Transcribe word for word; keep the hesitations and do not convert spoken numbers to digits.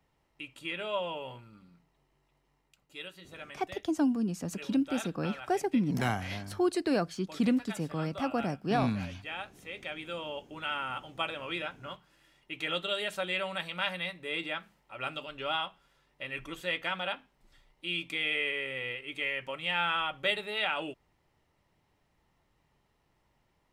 Y quiero 카테킨 성분이 있어서 기름때 제거에 효과적입니다. 네. 소주도 역시 기름기 제거에 탁월하고요. 음. Y que el otro día salieron unas imágenes de ella hablando con Joao en el cruce de cámara y que, y que ponía verde a U.